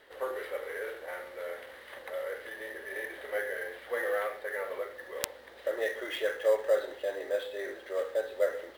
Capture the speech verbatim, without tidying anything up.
purpose of it is, and uh, uh, if, you need, if you need us to make a swing around and take another look, you will. From me, a cruise ship tow President Kennedy, Misty, withdraw offensive weapon from